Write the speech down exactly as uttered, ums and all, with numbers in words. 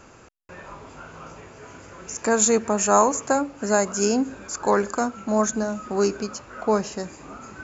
скажи пожалуйста за день сколько можно выпить кофе